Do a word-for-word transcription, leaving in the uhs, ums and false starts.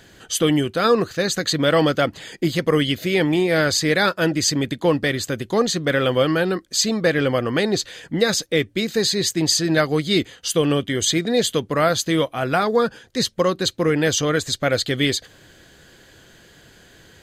Στο Νιουτάουν, χθες τα ξημερώματα, είχε προηγηθεί μια σειρά αντισημιτικών περιστατικών συμπεριλαμβανομένης μιας επίθεσης στην συναγωγή στο νότιο Σίδνεϊ, στο προάστιο Αλάουα, τις πρώτες πρωινές ώρες της Παρασκευής.